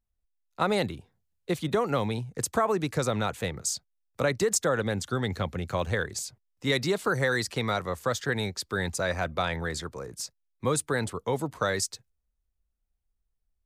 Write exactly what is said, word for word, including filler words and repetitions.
I'm Andy. If you don't know me, it's probably because I'm not famous. But I did start a men's grooming company called Harry's. The idea for Harry's came out of a frustrating experience I had buying razor blades. Most brands were overpriced,